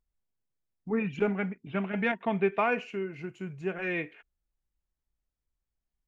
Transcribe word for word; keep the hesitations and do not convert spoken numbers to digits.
Oui, j'aimerais, bi- j'aimerais bien qu'en détail, je, je te dirais